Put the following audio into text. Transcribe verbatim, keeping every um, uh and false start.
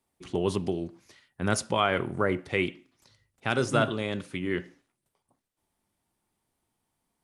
plausible, and that's by Ray Peat. How does that land for you?